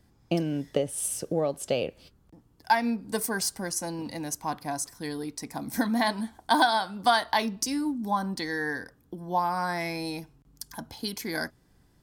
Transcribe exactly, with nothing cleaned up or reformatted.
in this world state. I'm the first person in this podcast, clearly, to come from men. Um, but I do wonder why a patriarch